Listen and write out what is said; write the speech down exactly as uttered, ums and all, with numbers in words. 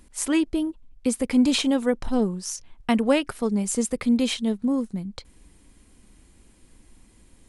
Sleeping is the condition of repose, and wakefulness is the condition of movement.